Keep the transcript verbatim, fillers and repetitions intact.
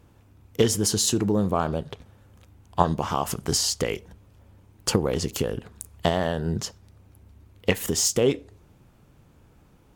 is this a suitable environment on behalf of the state to raise a kid? And if the state